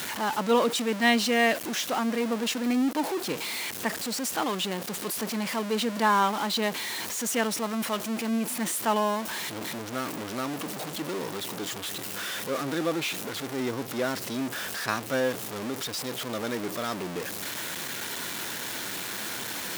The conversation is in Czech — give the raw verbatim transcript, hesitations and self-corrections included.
a bylo očividné, že už to Andreji Babišovi není po chuti. Tak co se stalo, že to v podstatě nechal běžet dál a že se s Jaroslavem Faltýnkem nic nestalo? No, možná, možná mu to po chuti bylo ve skutečnosti. Jo, Andrej Babiš, respektive jeho P R tým, chápe velmi přesně, co navenek vypadá blbě.